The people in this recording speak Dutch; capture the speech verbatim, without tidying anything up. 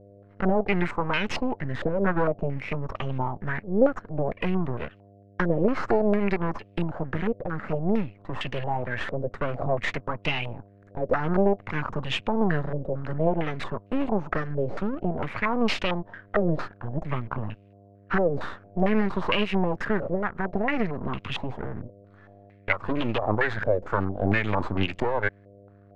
En ook in de formatie en de samenwerking ging het allemaal maar net door één deur. Analisten noemden het in gebrek aan chemie tussen de leiders van de twee grootste partijen. Uiteindelijk brachten de spanningen rondom de Nederlandse Oeruzgan-missie in Afghanistan alles aan het wankelen. Hans, neem ons eens even mee terug. Waar, waar draaide het nou precies om? Ja, het ging om de aanwezigheid van Nederlandse militairen